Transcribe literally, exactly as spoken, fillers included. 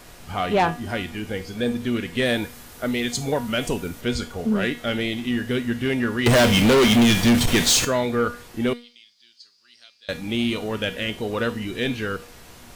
how you yeah. how you do things, and then to do it again. I mean, it's more mental than physical, mm-hmm. right? I mean, you're go, you're doing your rehab. You know what you need to do to get stronger. You know what you need to do to rehab that knee or that ankle, whatever you injure.